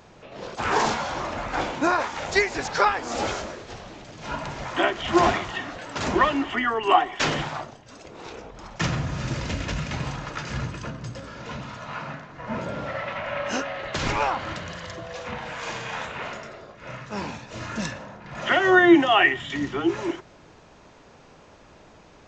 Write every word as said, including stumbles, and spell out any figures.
Ah, Jesus Christ! That's right. Run for your life. Very nice, Ethan.